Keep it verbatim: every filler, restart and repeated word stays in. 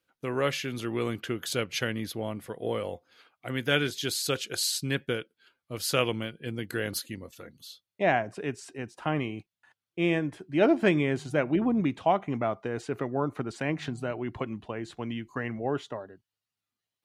the Russians are willing to accept Chinese yuan for oil. I mean, that is just such a snippet of settlement in the grand scheme of things. Yeah, it's it's it's tiny. And the other thing is, is that we wouldn't be talking about this if it weren't for the sanctions that we put in place when the Ukraine war started.